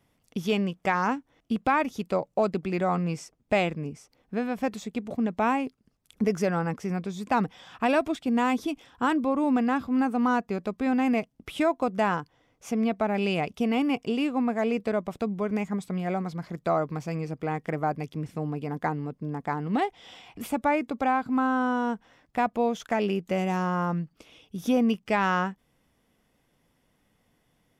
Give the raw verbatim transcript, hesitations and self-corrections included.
Γενικά υπάρχει το ό,τι πληρώνεις παίρνεις. Βέβαια φέτος εκεί που έχουν πάει δεν ξέρω αν αξίζει να το συζητάμε. Αλλά όπως και να έχει, αν μπορούμε να έχουμε ένα δωμάτιο το οποίο να είναι πιο κοντά σε μια παραλία και να είναι λίγο μεγαλύτερο από αυτό που μπορεί να είχαμε στο μυαλό μας μέχρι τώρα, που μας ένιωσε απλά κρεβάτι να κοιμηθούμε για να κάνουμε ό,τι να κάνουμε, θα πάει το πράγμα κάπως καλύτερα. Γενικά,